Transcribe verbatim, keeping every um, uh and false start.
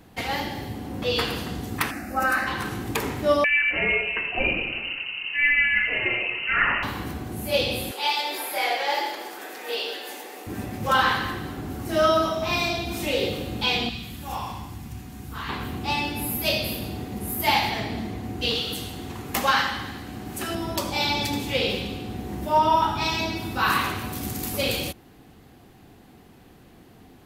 seven, eight, one, two, six, and seven, eight, one, two, and three, and four, five, and six, seven, eight, one, two, and three, four, and five, six.